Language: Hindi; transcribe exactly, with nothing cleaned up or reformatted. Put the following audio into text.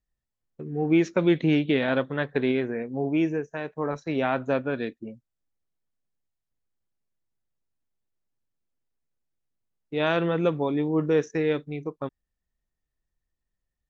मूवीज का भी ठीक है यार, अपना क्रेज है मूवीज, ऐसा है थोड़ा सा याद ज्यादा रहती है। यार मतलब बॉलीवुड ऐसे अपनी तो कम।